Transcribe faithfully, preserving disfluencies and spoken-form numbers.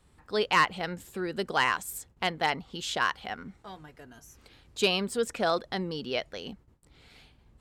at him through the glass, and then he shot him. Oh, my goodness. James was killed immediately.